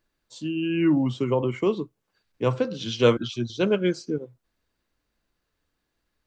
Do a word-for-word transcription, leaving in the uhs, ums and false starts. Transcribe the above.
Si ou ce genre de choses et en fait, j'avais j'ai jamais réussi à